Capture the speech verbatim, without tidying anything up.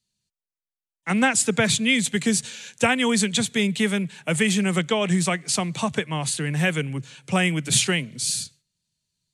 And that's the best news, because Daniel isn't just being given a vision of a God who's like some puppet master in heaven with, playing with the strings.